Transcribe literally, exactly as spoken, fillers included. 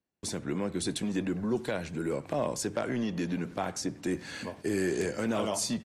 Simplement que c'est une idée de blocage de leur part. C'est pas une idée de ne pas accepter bon. et, et un Alors, article.